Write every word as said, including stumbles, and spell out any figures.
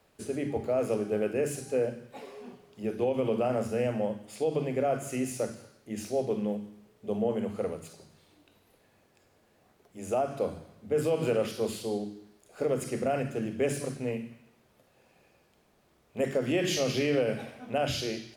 Ste vi pokazali devedesete je dovelo danas da imamo slobodni grad Sisak i slobodnu domovinu Hrvatsku. I zato, bez obzira što su hrvatski branitelji besmrtni, neka vječno žive naši